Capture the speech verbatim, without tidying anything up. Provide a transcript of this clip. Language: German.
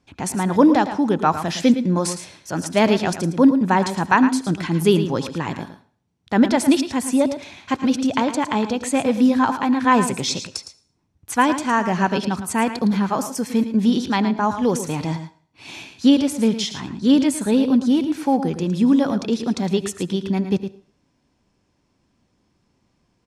dass mein runder Kugelbauch verschwinden muss, sonst werde ich aus dem bunten Wald verbannt und kann sehen, wo ich bleibe. Damit das nicht passiert, hat mich die alte Eidechse Elvira auf eine Reise geschickt. Zwei Tage habe ich noch Zeit, um herauszufinden, wie ich meinen Bauch loswerde. Jedes Wildschwein, jedes Reh und jeden Vogel, dem Jule und ich unterwegs begegnen, bitten